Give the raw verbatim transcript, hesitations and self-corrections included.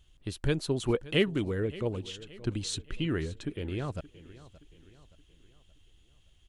His pencils were everywhere acknowledged to be superior to any other.